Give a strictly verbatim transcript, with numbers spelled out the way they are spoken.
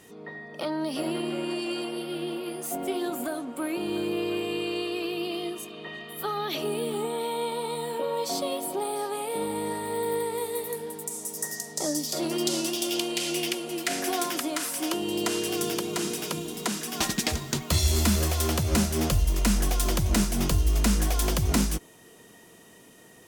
And he steals the breeze. For him she's living, and she calls it sea.